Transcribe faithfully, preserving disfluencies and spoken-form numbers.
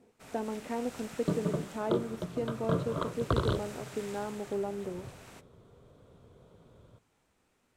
Da man keine Konflikte mit Italien riskieren wollte, verzichtete man auf den Namen Rolando.